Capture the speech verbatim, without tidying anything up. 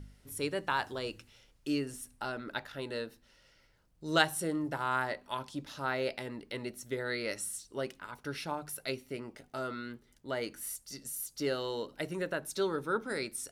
Say that that like is um, a kind of lesson that Occupy and and its various like aftershocks, I think um like st- still I think that that still reverberates